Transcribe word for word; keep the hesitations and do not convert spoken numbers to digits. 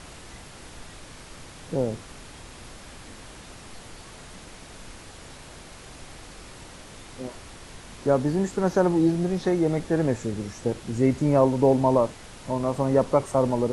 Evet. Ya bizim işte mesela bu İzmir'in şey yemekleri meşhurdur işte. Zeytinyağlı dolmalar. Ondan sonra yaprak sarmaları.